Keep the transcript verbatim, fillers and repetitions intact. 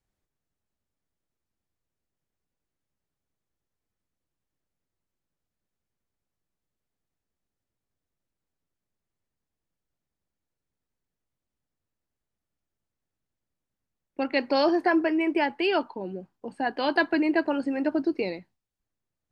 Porque todos están pendientes a ti o cómo. O sea, todo está pendiente al conocimiento que tú tienes.